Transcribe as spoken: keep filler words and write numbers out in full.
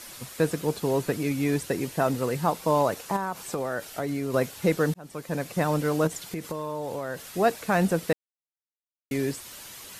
physical tools that you use that you've found really helpful, like apps, or are you like paper and pencil kind of calendar list people, or what kinds of things do you use